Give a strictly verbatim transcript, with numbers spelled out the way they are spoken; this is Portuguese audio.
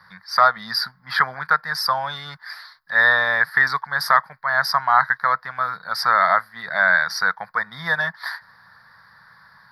sabe? Isso me chamou muita atenção e é, fez eu começar a acompanhar essa marca, que ela tem uma, essa, essa companhia, né?